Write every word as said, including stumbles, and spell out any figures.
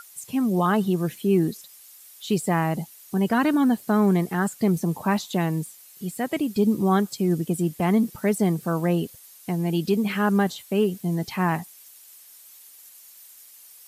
ask him why he refused. She said, when I got him on the phone and asked him some questions, he said that he didn't want to because he'd been in prison for rape and that he didn't have much faith in the test.